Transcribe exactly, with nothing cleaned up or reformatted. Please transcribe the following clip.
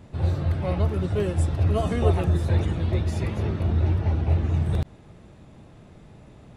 Well, not with the beers. We're not hooligans.